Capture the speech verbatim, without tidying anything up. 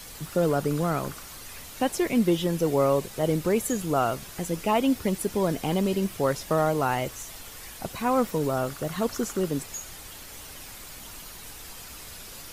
for a loving world. Fetzer envisions a world that embraces love as a guiding principle and animating force for our lives, a powerful love that helps us live in